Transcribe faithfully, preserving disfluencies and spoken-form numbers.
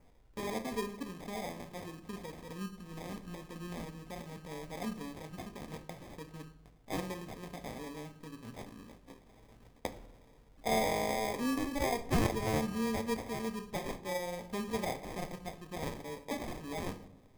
In realtà addirittura era stata diffusa a Fiorentina Mezzadina all'interno della Giunta di F G, è un bellissimo capello, ve lo consiglio. Eh, mi sembra parlare di una questione piuttosto controversa per certi versi, ossia